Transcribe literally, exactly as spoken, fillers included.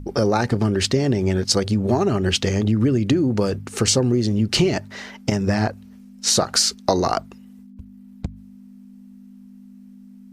a lack of understanding. And it's like, you want to understand, you really do, but for some reason you can't. And that sucks a lot.